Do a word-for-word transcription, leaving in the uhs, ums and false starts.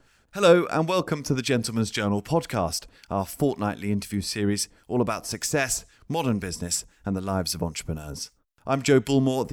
Hello and welcome to the Gentleman's Journal podcast, our fortnightly interview series all about success, modern business and the lives of entrepreneurs. I'm Joe Bullmore,